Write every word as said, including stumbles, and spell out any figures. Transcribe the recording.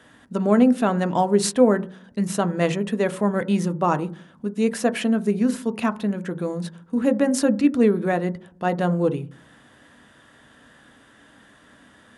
The morning found them all restored, in some measure, to their former ease of body, with the exception of the youthful captain of dragoons, who had been so deeply regretted by Dunwoodie.